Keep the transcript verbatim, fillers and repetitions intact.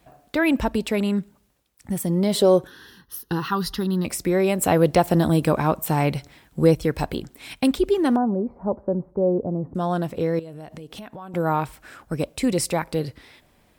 during puppy training, this initial uh, house training experience, I would definitely go outside with your puppy. And keeping them on leash helps them stay in a small enough area that they can't wander off or get too distracted